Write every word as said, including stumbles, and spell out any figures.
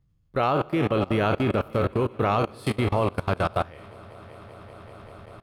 Prague کے بلدیاتی دفتر کو پراگ سٹی ہال کہا جاتا ہے۔